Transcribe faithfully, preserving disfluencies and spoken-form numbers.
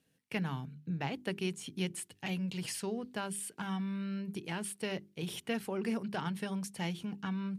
Genau. Weiter geht's jetzt eigentlich so, dass ähm, die erste echte Folge unter Anführungszeichen am